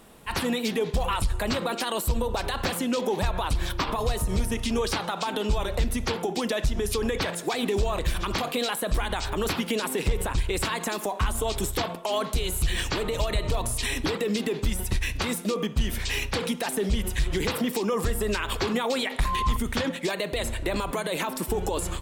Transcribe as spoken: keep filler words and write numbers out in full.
In the boss, can you bantaro sombo, but that person no go help us. Upper West music, you know, shut up, bad don't worry. Empty coco, bunja chibe, so naked. Why they worry? I'm talking as a brother, I'm not speaking as a hater. It's high time for us all to stop all this. When they order dogs, let them meet the beast. This no be beef, take it as a meat. You hate me for no reason now. If you claim you are the best, then my brother, you have to focus.